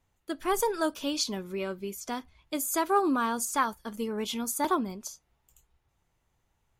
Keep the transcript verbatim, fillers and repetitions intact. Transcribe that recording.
The present location of Rio Vista is several miles south of the original settlement.